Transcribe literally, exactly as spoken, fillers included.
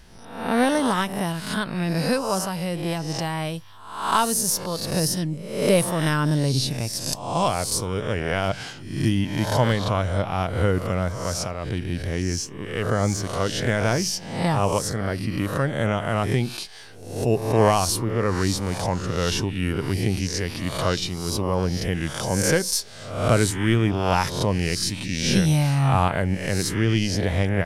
I really like that. I can't remember who it was I heard the other day. I was a sports person, therefore now I'm a leadership expert. Oh, absolutely, yeah. The, the comment I heard when I, when I started on B P P is everyone's a coach nowadays. Yeah. Uh, what's going to make you different? And I, and I think for, for us, we've got a reasonably controversial view that we think executive coaching was a well-intended concept, but has really lacked on the execution. Yeah. Uh, and, and it's really easy to hang